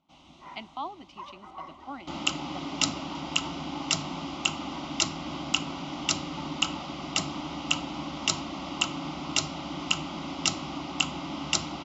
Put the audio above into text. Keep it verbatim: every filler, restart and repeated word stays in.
and follow the teachings of the Quran.